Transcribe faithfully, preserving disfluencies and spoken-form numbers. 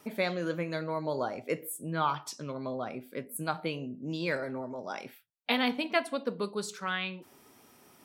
family living their normal life. It's not a normal life. It's nothing near a normal life. And I think that's what the book was trying